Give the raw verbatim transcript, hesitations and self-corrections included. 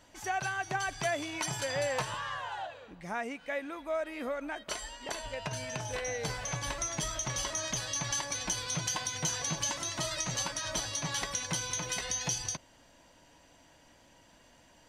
राजा के हीर से घाही कैलू गोरी हो नचिया के तीर से